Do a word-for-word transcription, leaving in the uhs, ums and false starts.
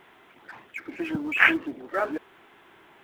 Escuta, Jesus,